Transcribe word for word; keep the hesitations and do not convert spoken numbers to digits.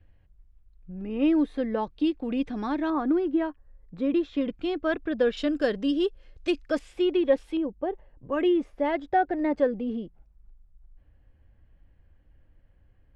में उस लौह्की कुड़ी थमां र्हान होई गेआ जेह्ड़ी शिड़कें पर प्रदर्शन करदी ही ते कस्सी दी रस्सी उप्पर बड़ी सैह्जता कन्नै चलदी ही।